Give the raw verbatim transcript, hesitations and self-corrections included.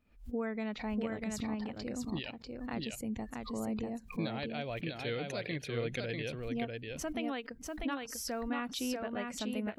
we're gonna try and get, like, a small tattoo. Like a small yeah. tattoo. I just yeah. think that's a I cool idea. That's a cool no, idea. I, I like it no, too. I, I, like I think it it's a really good idea. It's a really yep. good idea. Something yep. like something not like so matchy, so but like matchy, something that